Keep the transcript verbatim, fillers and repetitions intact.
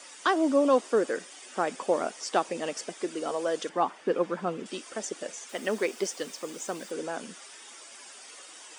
"I will go no further," cried Cora, stopping unexpectedly on a ledge of rock that overhung a deep precipice, at no great distance from the summit of the mountain.